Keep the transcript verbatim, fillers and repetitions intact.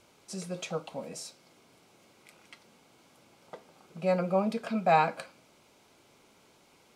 This is the turquoise. Again, I'm going to come back